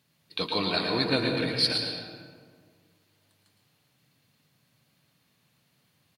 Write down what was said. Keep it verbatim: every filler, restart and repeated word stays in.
Con la rueda de prensa.